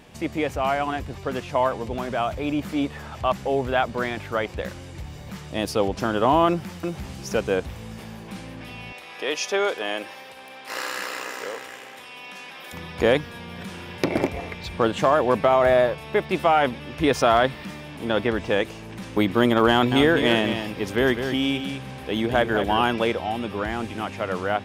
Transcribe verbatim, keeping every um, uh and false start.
See P S I on it, because per the chart, we're going about eighty feet up over that branch right there. And so we'll turn it on, set the gauge to it, and go. Okay. So per the chart, we're about at fifty-five P S I, you know, give or take. We bring it around here, here and, and it's very, very key that you have your line laid on the ground. Do not try to wrap